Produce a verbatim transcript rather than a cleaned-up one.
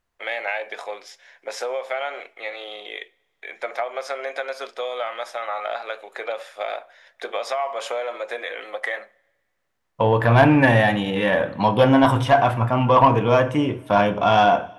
مان عادي خالص. بس هو فعلا يعني انت متعود مثلا ان انت نازل طالع مثلا على اهلك وكده، فبتبقى صعبة شوية لما تنقل المكان. هو كمان يعني موضوع ان انا اخد شقه في مكان بره دلوقتي، فيبقى